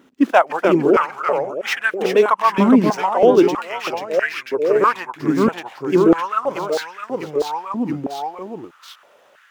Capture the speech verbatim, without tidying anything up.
If that were immoral, we should have to make up our minds that all education should be perverted, immoral elements. Immoral elements.